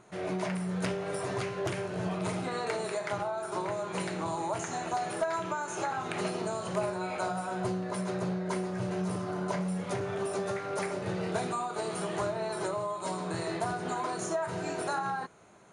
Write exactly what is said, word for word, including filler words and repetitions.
Quiere viajar conmigo, hace falta más caminos para andar. Vengo desde un pueblo donde las nubes se agitan.